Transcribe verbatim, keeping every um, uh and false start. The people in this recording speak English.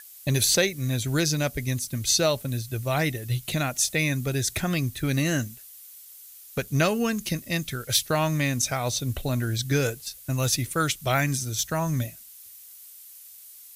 And if Satan has risen up against himself and is divided, he cannot stand, but is coming to an end. But no one can enter a strong man's house and plunder his goods, unless he first binds the strong man.